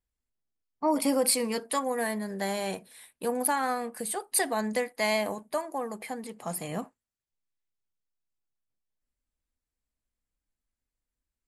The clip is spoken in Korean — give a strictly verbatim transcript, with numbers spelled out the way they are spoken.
어, 제가 지금 여쭤보려 했는데, 영상 그 쇼츠 만들 때 어떤 걸로 편집하세요?